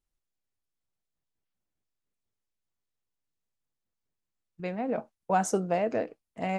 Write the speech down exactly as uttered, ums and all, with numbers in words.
Bem melhor. O ácido velho